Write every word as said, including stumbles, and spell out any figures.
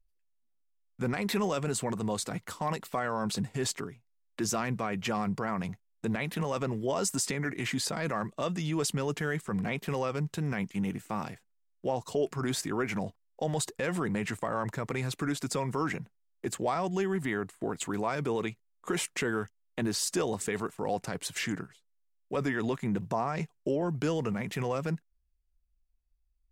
The nineteen eleven is one of the most iconic firearms in history. Designed by John Browning, the nineteen eleven was the standard issue sidearm of the U S military from nineteen eleven to nineteen eighty-five. While Colt produced the original, almost every major firearm company has produced its own version. It's wildly revered for its reliability, crisp trigger, and is still a favorite for all types of shooters. Whether you're looking to buy or build a nineteen eleven,